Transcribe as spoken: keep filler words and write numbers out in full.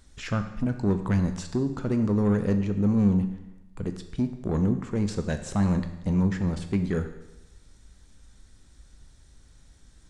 The sharp pinnacle of granite still cutting the lower edge of the moon, but its peak bore no trace of that silent and motionless figure.